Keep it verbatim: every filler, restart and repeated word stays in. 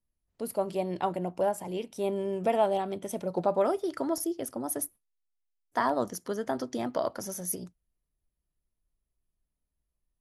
Pues con quien, aunque no pueda salir, quien verdaderamente se preocupa por, oye, ¿y cómo sigues? ¿Cómo has estado después de tanto tiempo? O cosas así.